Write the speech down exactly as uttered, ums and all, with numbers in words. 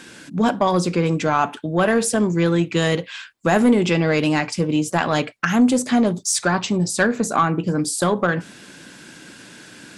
what balls are getting dropped? What are some really good revenue generating activities that like I'm just kind of scratching the surface on because I'm so burned